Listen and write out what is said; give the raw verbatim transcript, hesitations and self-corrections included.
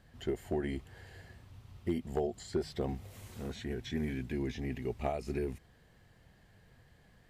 to a forty-eight volt system. Uh, so what you need to do is you need to go positive